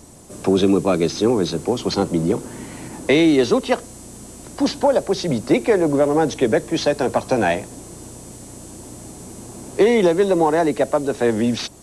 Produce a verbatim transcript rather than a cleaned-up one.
Posez-moi pas la question, je ne sais pas, soixante millions. Et les autres, ils ne poussent pas la possibilité que le gouvernement du Québec puisse être un partenaire. Et la Ville de Montréal est capable de faire vivre